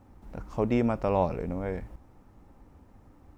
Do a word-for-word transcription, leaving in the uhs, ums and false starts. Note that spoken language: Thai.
แต่เขาดีมาตลอดเลยนะเว้ย